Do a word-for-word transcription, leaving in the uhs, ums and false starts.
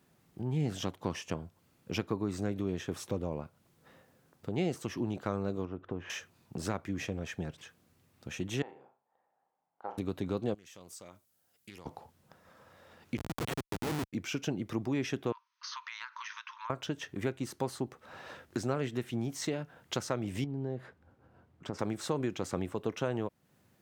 Nie jest rzadkością, że kogoś znajduje się w stodole. To nie jest coś unikalnego, że ktoś zapił się na śmierć. To się dzieje każdego tygodnia, miesiąca i roku. I i przyczyn i próbuje się to sobie jakoś wytłumaczyć, w jaki sposób znaleźć definicję, czasami w innych, czasami w sobie, czasami w otoczeniu.